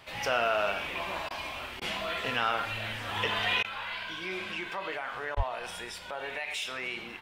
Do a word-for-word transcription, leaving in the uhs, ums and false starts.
It's uh, you know, it, you you probably don't realise this, but it actually